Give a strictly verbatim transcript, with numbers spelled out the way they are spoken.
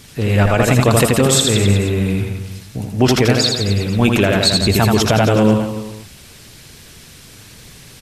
eh, aparecen conceptos, eh, búsquedas eh, muy claras. Empiezan buscando